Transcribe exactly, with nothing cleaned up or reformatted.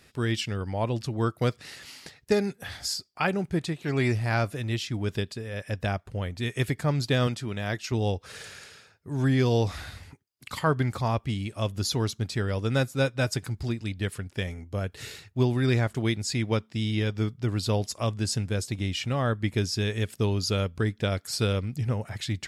inspiration or a model to work with, then I don't particularly have an issue with it at that point. If it comes down to an actual real carbon copy of the source material, then that's that that's a completely different thing. But we'll really have to wait and see what the uh, the, the results of this investigation are, because uh, if those uh, brake ducts um, you know actually